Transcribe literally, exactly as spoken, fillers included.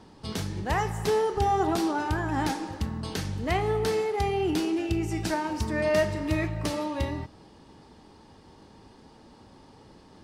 That's the bottom line. Now it ain't easy trying to stretch a nickel.